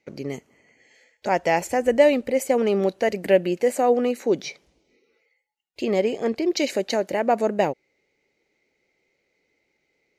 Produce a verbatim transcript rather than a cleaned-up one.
ordine. Toate astea îți dădeau impresia unei mutări grăbite sau unei fugi. Tinerii, în timp ce își făceau treaba, vorbeau.